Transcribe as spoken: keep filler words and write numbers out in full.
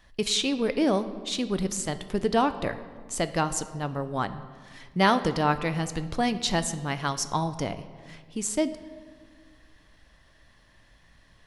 "If she were ill, she would have sent for the doctor," said gossip number one. "Now the doctor has been playing chess in my house all day. He said